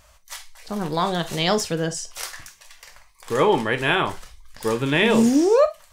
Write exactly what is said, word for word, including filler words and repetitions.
Don't have long enough nails for this. Grow them right now. Grow the nails. Whoop.